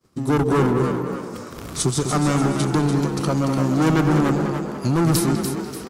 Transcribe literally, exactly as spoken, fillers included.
góorgóorlu su si amee lu ci dëng xamal na yéene bi moom mu ngi fi